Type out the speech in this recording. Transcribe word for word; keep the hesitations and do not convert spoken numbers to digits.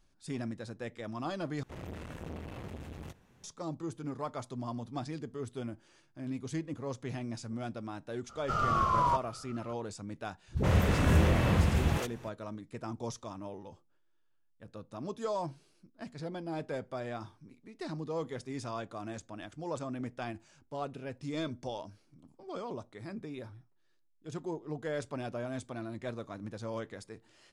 siinä, mitä se tekee. Mä oon aina viho... koskaan pystynyt rakastumaan, mutta mä silti pystyn niin kuin Sidney Crosby hengessä myöntämään, että yksi kaikkien paras siinä roolissa, mitä siinä pelipaikalla, ketä on koskaan ollut. Ja tota, mut joo, ehkä siellä mennään eteenpäin ja mitenhän muuten oikeasti isä aikaan espanjaksi? Mulla se on nimittäin Padre Tiempo. Voi ollakin, en tiedä. Jos joku lukee espanjaa tai on espanjalainen, niin kertokaa, että mitä se oikeasti